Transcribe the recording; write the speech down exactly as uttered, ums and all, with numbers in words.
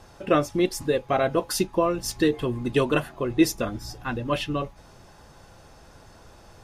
transmits the paradoxical state of geographical distance and emotional